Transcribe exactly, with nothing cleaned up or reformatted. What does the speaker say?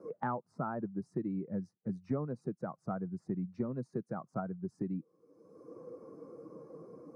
outside of the city, as, as Jonah sits outside of the city, Jonah sits outside of the city